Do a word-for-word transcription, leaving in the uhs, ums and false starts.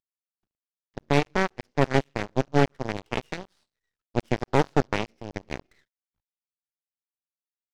The paper is published by Woodward Communications, which is also based in Dubuque.